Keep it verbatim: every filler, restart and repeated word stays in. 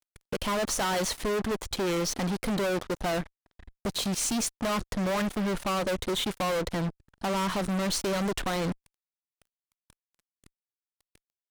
The Calip's eyes filled with tears, and he condoled with her, but she ceased not to mourn for her father till she followed him. Allah have mercy on the twain.